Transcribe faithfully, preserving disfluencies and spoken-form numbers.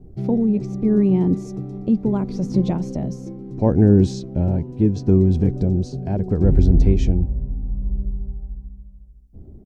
fully experience equal access to justice. Partners uh, gives those victims adequate representation